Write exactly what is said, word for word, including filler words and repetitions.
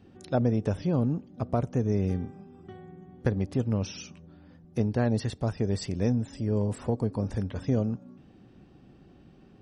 La meditación, aparte de permitirnos entrar en ese espacio de silencio, foco y concentración,